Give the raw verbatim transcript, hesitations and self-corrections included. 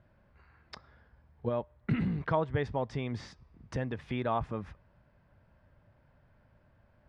Well, college baseball teams tend to feed off of